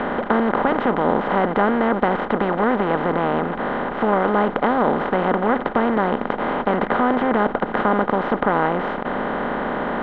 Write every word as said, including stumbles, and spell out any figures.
The unquenchables had done their best to be worthy of the name, for, like elves, they had worked by night and conjured up a comical surprise.